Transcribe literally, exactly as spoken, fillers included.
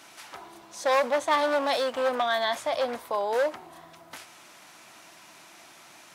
So, basahin mo maigi yung mga nasa info.